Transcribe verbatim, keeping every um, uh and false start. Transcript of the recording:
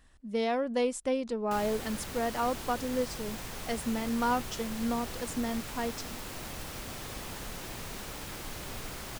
There they stayed a while and spread out but a little, as men marching, not as men fighting.